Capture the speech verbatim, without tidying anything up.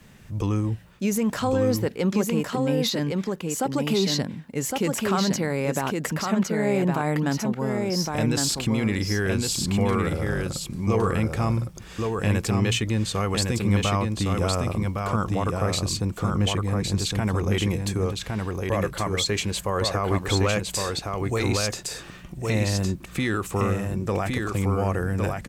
Blue. Using colors Blue. that implicate the nation, implicate Supplication the nation. is Supplication kids' commentary about kids contemporary about environmental woes. And this community here is more uh, lower income, lower and it's in Michigan. So I was thinking about the uh, current water crisis in current Michigan and just kind of relating it to a broader conversation as far as how we collect waste and fear for the lack of clean water and